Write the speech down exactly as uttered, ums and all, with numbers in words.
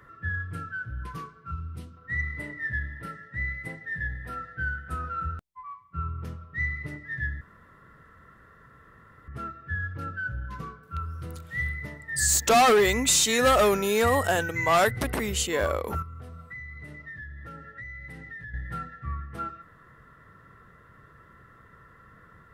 Starring Sheila O'Neill and Mark Patricio.